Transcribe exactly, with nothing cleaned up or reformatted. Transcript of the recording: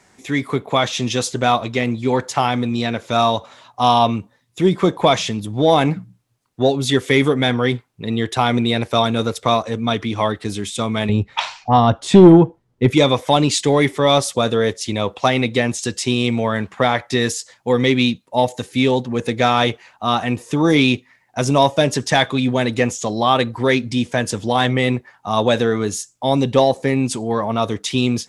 Three quick questions just about, again, your time in the N F L. Um, three quick questions. One, what was your favorite memory in your time in the N F L? I know that's probably, it might be hard because there's so many. Uh, two, if you have a funny story for us, whether it's, you know, playing against a team or in practice or maybe off the field with a guy. Uh, and three, as an offensive tackle, you went against a lot of great defensive linemen, uh, whether it was on the Dolphins or on other teams.